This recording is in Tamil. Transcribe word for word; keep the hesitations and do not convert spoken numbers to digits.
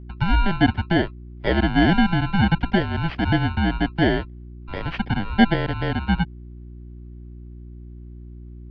அவர் வேலை நிறுத்தி எடுத்துட்டாங்கன்னு சொல்ல வேண்டி வந்தப்போ மனசுக்கு ரொம்ப பாரமா இருந்தது.